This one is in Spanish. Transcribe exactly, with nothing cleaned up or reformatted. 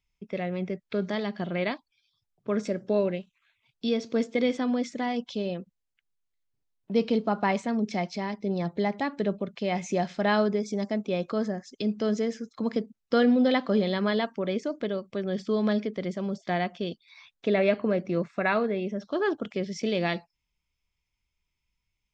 literalmente toda la carrera por ser pobre. Y después Teresa muestra de que, de que el papá de esta muchacha tenía plata, pero porque hacía fraudes y una cantidad de cosas. Entonces, como que todo el mundo la cogió en la mala por eso, pero pues no estuvo mal que Teresa mostrara que, que él había cometido fraude y esas cosas, porque eso es ilegal.